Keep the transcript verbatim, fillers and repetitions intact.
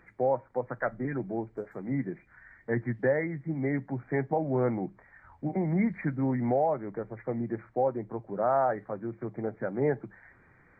possa, possa caber no bolso das famílias é de dez vírgula cinco por cento ao ano. O limite do imóvel que essas famílias podem procurar e fazer o seu financiamento